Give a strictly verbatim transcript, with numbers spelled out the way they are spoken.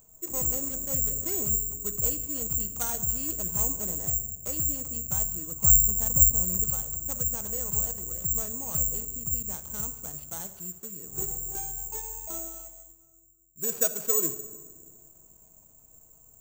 And your favorite thing with A T and T five G and home internet. A T and T five G requires compatible planning device. Coverage not available everywhere. Learn more at A T T dot com slash five G for you. This episode is